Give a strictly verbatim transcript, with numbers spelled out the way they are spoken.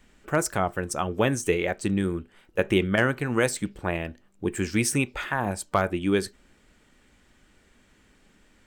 press conference on Wednesday afternoon that the American Rescue Plan, which was recently passed by the U S